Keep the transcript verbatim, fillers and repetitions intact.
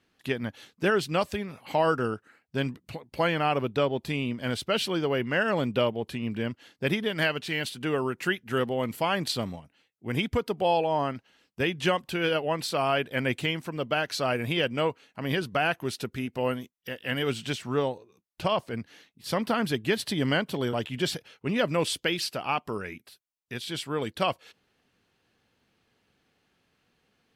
getting it. There's nothing harder than pl- playing out of a double team, and especially the way Maryland double teamed him, that he didn't have a chance to do a retreat dribble and find someone. When he put the ball on, they jumped to that one side, and they came from the backside, and he had no – I mean, his back was to people, and and it was just real tough. And sometimes it gets to you mentally, like you just – when you have no space to operate, it's just really tough.